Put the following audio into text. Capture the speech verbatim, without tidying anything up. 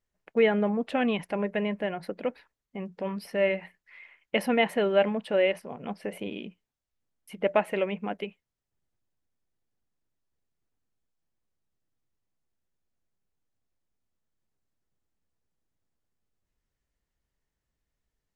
cuidando mucho ni está muy pendiente de nosotros. Entonces, eso me hace dudar mucho de eso. No sé si, si te pase lo mismo a ti.